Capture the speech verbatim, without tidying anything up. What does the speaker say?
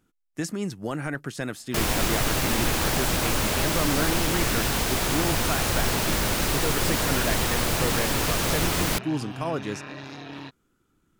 This means one hundred percent of students have the opportunity to participate in hands-on learning and research with world-class faculty. With over six hundred academic programs across seventeen schools and colleges,